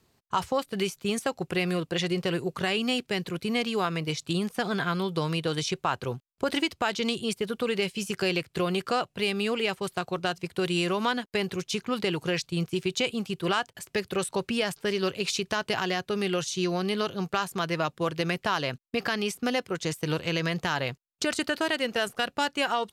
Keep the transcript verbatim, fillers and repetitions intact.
A fost distinsă cu premiul președintelui Ucrainei pentru tinerii oameni de știință în anul două mii douăzeci și patru. Potrivit paginii Institutului de Fizică Electronică, premiul i-a fost acordat Victoriei Roman pentru ciclul de lucrări științifice intitulat Spectroscopia stărilor excitate ale atomilor și ionilor în plasma de vapor de metale, mecanismele proceselor elementare. Cercetătoarea din Transcarpatia a